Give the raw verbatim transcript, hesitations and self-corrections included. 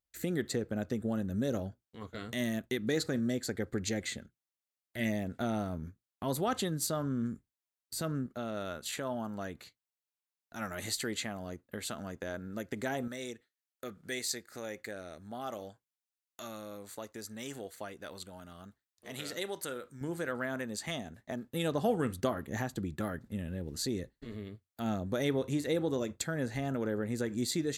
fingertip and I think one in the middle. Okay. And it basically makes like a projection. And um, I was watching some some uh show on like I don't know History Channel like or something like that, and like the guy made a basic like uh, model of like this naval fight that was going on, and okay. he's able to move it around in his hand, and you know the whole room's dark. It has to be dark, you know, and able to see it. Mm-hmm. Uh, but able he's able to like turn his hand or whatever, and he's like, you see this